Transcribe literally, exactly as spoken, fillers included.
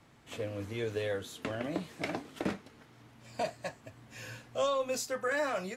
Sharing with you there, Squirmy. Huh? Oh, Mister Brown, you